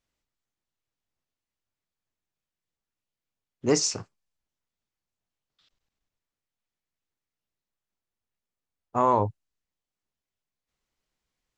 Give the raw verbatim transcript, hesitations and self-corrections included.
لسه. اه.